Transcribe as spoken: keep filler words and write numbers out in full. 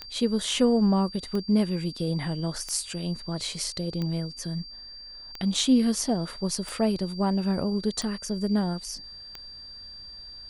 She was sure Margaret would never regain her lost strength while she stayed in Wilton, and she herself was afraid of one of her old attacks of the nerves.